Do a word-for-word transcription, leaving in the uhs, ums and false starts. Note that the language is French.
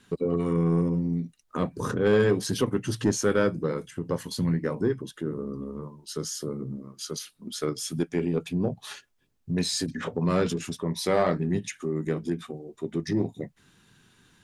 Euh, Après, c'est sûr que tout ce qui est salade, bah, tu peux pas forcément les garder parce que euh, ça, se- ça, se- ça se dépérit rapidement. Mais si c'est du fromage, des choses comme ça, à la limite, tu peux garder pour, pour d'autres jours, quoi.